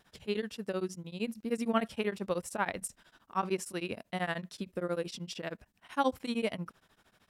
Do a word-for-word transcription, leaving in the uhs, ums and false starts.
cater to those needs, because you want to cater to both sides, obviously, and keep the relationship healthy. And